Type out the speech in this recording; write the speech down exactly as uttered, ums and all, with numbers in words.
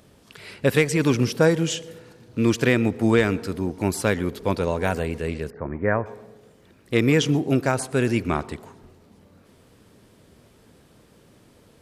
A freguesia dos Mosteiros, no extremo poente do concelho de Ponta Delgada e da ilha de São Miguel, é mesmo um caso paradigmático.